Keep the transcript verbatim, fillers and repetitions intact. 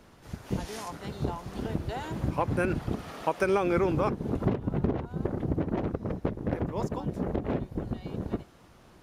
Har du hatt en lang runde? Hatt en, hatt en lang runde. Ja. Det blåser godt.